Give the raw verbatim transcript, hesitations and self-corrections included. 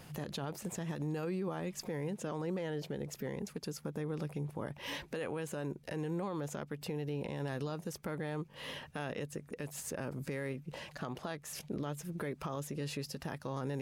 that job since I had no U I experience, only management experience, which is what they were looking for. But it was an, an enormous opportunity, and I love this program. Uh, it's it's uh, very complex, lots of great policy issues to tackle on any